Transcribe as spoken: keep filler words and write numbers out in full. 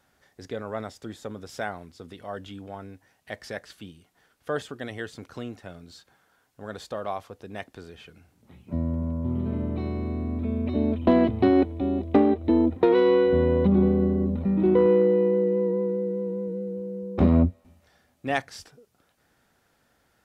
is going to run us through some of the sounds of the R G one X X V. First, we're going to hear some clean tones, and we're going to start off with the neck position. Next,